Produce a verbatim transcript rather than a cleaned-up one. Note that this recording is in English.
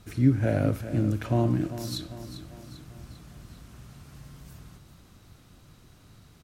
if you have in the comments.